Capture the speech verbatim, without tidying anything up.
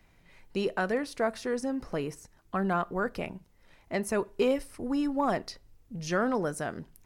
The other structures in place are not working. And so if we want journalism